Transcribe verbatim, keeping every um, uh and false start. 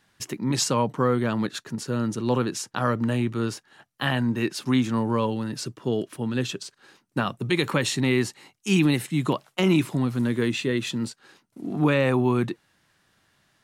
missile program, which concerns a lot of its Arab neighbours, and its regional role and its support for militias. Now, the bigger question is, even if you got any form of negotiations, where would